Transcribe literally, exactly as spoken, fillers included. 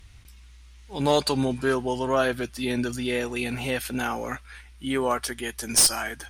An automobile will arrive at the end of the alley in half an hour. You are to get inside.